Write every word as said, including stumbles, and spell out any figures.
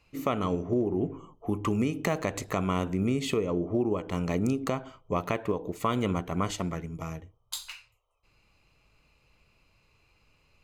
Taifa na uhuru hutumika katika maadhimisho ya uhuru wa Tanganyika wakati wa kufanya matamasha mbalimbali.